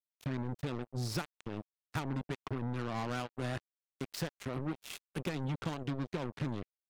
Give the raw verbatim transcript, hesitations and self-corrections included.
until exactly how many Bitcoin there are out there, et cetera, which, again, you can't do with gold, can you?